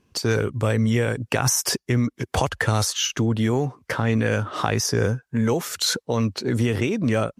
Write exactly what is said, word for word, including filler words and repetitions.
bei mir Gast im Podcast-Studio, keine heiße Luft. Und wir reden ja